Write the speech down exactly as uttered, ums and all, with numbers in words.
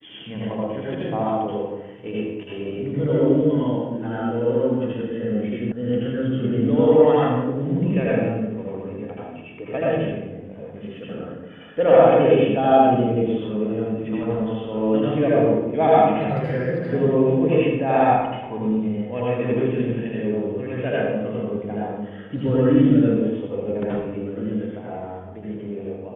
mi hanno sempre pensato e che il numero uno la loro concezione di nel senso che loro hanno comunicare con i pratici, che fai però anche i stati adesso diciamo sono non si va privati, sono città con oggi le persone che saranno tipo l'origine del questo programma di questa ventidue qua.